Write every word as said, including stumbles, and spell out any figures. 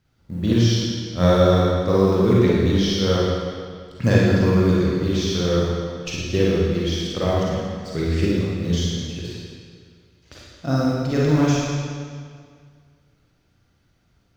більш е, талановитих, більш навіть не талановитих, більш чуттєвих, більш справжніх в своїх фільмах, ніж щось. Я думаю, що